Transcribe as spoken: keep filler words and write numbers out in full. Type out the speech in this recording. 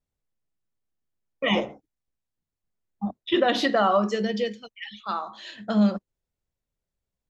对，是的，是的，我觉得这特别好。嗯，